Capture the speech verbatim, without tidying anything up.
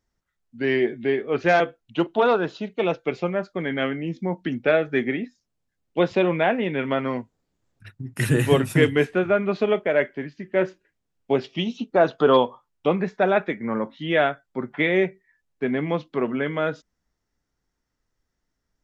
De, de, o sea, yo puedo decir que las personas con enanismo pintadas de gris puede ser un alien, hermano, porque me estás dando solo características, pues físicas, pero ¿dónde está la tecnología? ¿Por qué tenemos problemas